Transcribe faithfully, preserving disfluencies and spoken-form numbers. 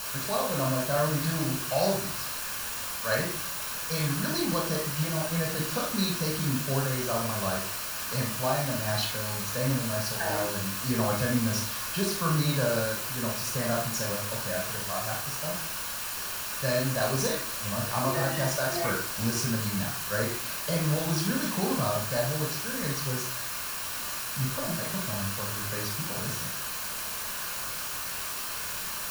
for twelve, and I'm like, I already do all of these, right? And really what that, you know, and if it took me taking four days out of my life and flying to Nashville and staying in a nice hotel and, you know, attending this, just for me to, you know, to stand up and say, like, okay, I forgot about half the stuff, then that was it. You know, like, I'm a podcast expert, listen to me now, right? And what was really cool about that whole experience was you put a microphone in front of your face, people listen.